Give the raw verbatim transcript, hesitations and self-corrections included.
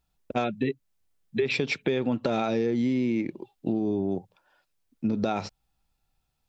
Tá, de- deixa eu te perguntar, aí o, no da